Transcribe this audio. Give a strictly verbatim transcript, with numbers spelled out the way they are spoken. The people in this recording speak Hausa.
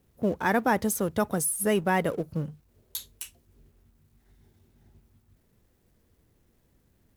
uku a raba ta sau takwas zai ba da uku.